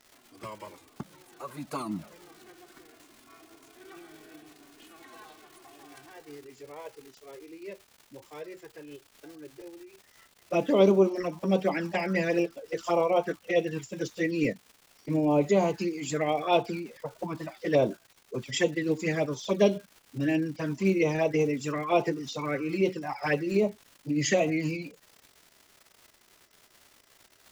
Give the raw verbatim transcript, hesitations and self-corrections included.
תודה רבה לך. אביטן. هذه الإجراءات الإسرائيلية مخالفة للقانون الدولي. لا تعرب المنظمة عن دعمها لقرارات القيادة الفلسطينية في مواجهة إجراءات حكومة الاحتلال، وتشدد في هذا الصدد من تنفيذ هذه الإجراءات الإسرائيلية الأحادية من شأنه